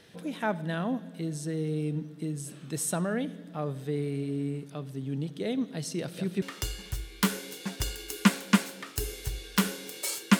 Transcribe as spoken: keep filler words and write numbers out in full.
What we have now is a is the summary of a of the unique game. I see a few people.